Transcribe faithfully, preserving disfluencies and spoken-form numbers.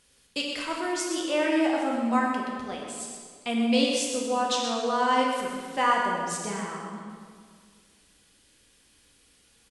It covers the area of a marketplace and makes the watcher alive for fathoms down.